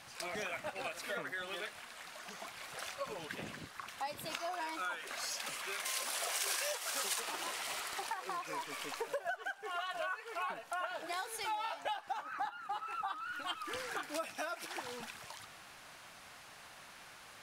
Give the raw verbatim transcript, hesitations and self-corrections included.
All right, hold on, scoot over here a little bit. Oh, okay. All right, say go, Ryan. All right. Nelson won. What happened?